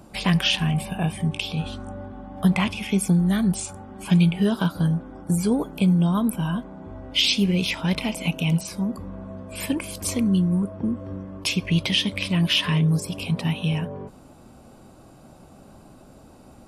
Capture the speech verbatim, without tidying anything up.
Klangschalen veröffentlicht. Und da die Resonanz von den Hörerinnen so enorm war, schiebe ich heute als Ergänzung fünfzehn Minuten tibetische Klangschalenmusik hinterher.